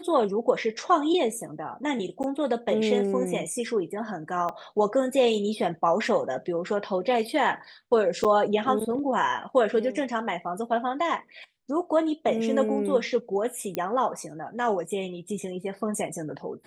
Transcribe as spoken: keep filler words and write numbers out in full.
作如果是创业型的，那你工作的本身风险系数已经很高，嗯、我更建议你选保守的，比如说投债券，或者说银行存款，嗯、或者说就正常买房子还房贷。如果你本身的工作是国企养老型的，嗯、那我建议你进行一些风险性的投资。